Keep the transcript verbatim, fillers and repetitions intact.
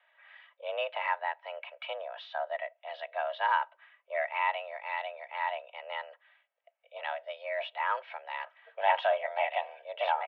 You need to have that thing continuous so that it, as it goes up, you're adding, you're adding, you're adding, and then, you know, the years down from that, eventually you're making, you're just, you know,